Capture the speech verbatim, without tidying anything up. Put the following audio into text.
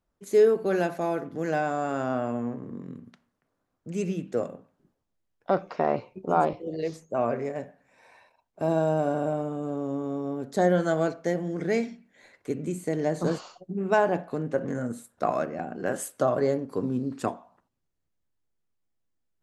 Inizio con la formula mm, di rito, Ok, vai. inizio delle storie. Eh, c'era una volta un re che disse alla sua serva: raccontami una storia. La storia incominciò.